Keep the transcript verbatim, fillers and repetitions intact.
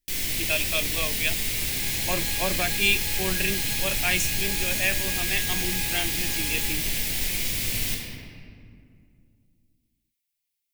दाल का हलवा हो गया, और और बाकी कोल्ड ड्रिंक और आइसक्रीम जो है वो हमें अमूल ब्रांड में चाहिए थी।